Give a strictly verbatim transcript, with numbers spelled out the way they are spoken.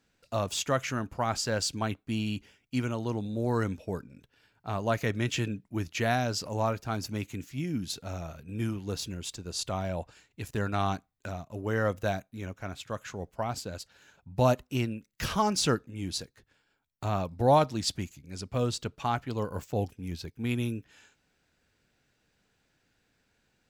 of structure and process might be even a little more important. Uh, like I mentioned with jazz, a lot of times may confuse uh, new listeners to the style if they're not uh, aware of that, you know, kind of structural process. But in concert music, uh, broadly speaking, as opposed to popular or folk music, meaning